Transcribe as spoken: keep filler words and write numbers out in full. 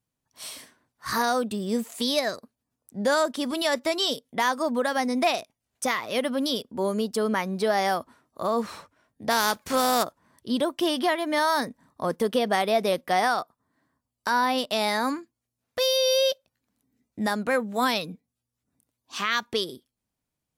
How do you feel? 너 기분이 어떠니? 라고 물어봤는데 자, 여러분이 몸이 좀 안 좋아요. 어후, 나 아파. 이렇게 얘기하려면 어떻게 말해야 될까요? I am B. Number one. Happy.